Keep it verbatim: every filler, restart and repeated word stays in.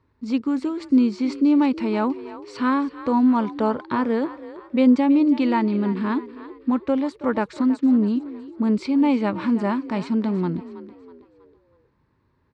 जिगुजौ स्निजिस्नि मायथाइयाव सा टम अल्टर आरो बेन्जामिन गिलानी मोनहा म'टलेस प्रडाक्शन्स मुंनि मोनसे नायजाब हानजा गायसनदोंमोन।